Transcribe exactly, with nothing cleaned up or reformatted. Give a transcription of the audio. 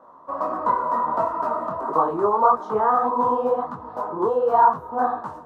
Твое молчание неясно,